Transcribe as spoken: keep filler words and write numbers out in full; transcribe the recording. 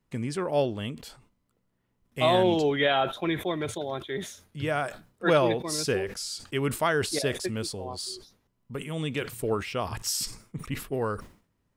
and these are all linked. And oh yeah, twenty-four missile launchers. Yeah, well, six. It would fire yeah, six missiles, launchers. But you only get four shots before